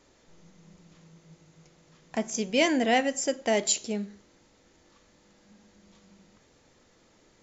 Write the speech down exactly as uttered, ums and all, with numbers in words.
а тебе нравятся тачки